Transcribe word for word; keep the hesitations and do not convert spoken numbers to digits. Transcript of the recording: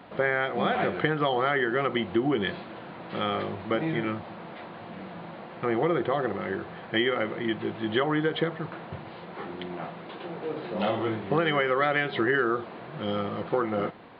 That, well, that depends on how you're going to be doing it. Uh, but, you know, I mean, what are they talking about here? Now, you, you, did y'all read that chapter? No. No. Well, anyway, the right answer here, uh, according to